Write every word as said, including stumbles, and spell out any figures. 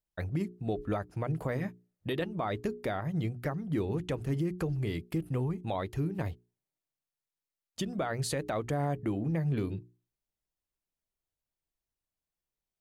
Bạn biết một loạt mánh khóe để đánh bại tất cả những cám dỗ trong thế giới công nghệ kết nối mọi thứ này. Chính bạn sẽ tạo ra đủ năng lượng.